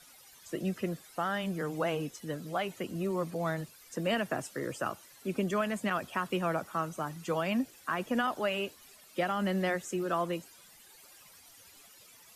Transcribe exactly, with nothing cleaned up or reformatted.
so that you can find your way to the life that you were born to manifest for yourself. You can join us now at kathy heller dot com slash join. I cannot wait. Get on in there, see what all these